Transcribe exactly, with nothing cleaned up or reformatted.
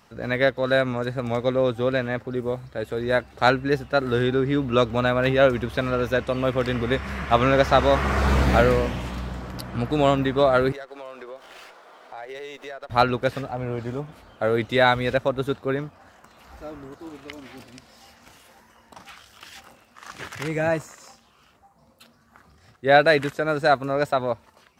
এনেকৈ ক'লে মই মই ক'লোঁ জল এনে ফুলিব তাৰপিছত ইয়াক ভাল প্লেচ এটাত লৈ আহিলোঁ সিও ব্লগ বনাই মানে সিয়াৰ ইউটিউব চেনেল আছে তন্ময় ফৰ্টিন বুলি আপোনালোকে চাব আৰু মোকো মৰম দিব আৰু সিয়াকো মৰম দিব আহি আহি এতিয়া এটা ভাল লোকেশ্যন আমি ৰৈ দিলোঁ আৰু এতিয়া আমি ইয়াতে ফটোশ্বুট কৰিম Hey guys, ইয়াৰ এটা ইউটিউব চেনেল আছে আপোনালোকে চাব